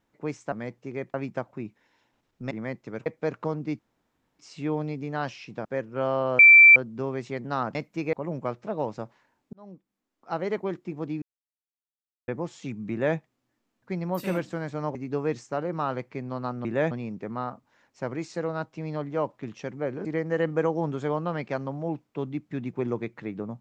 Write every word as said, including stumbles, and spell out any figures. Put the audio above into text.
questa metti che la vita qui metti, metti perché per condizioni di nascita, per uh, dove si è nato, metti che qualunque altra cosa, non avere quel tipo di vita è possibile. Quindi molte sì. persone sono di dover stare male e che non hanno niente, ma se aprissero un attimino gli occhi, il cervello, si renderebbero conto, secondo me, che hanno molto di più di quello che credono.